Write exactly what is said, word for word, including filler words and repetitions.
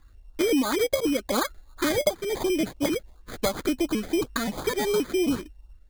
ఈ మానిటర్ యొక్క high definition display స్పష్టత చూసి ఆశ్చర్యం వేసింది.